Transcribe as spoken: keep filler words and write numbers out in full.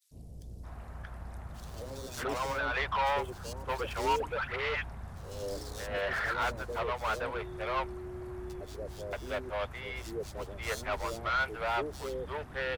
السلام عليكم. طب شباب الحين عدد سلام و ادب و احترام حضرت عالی مدیری توانمند و بزرگ